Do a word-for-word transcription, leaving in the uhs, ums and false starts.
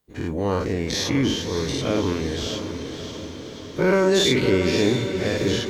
You want an excuse for his ugliness. But on this occasion, at his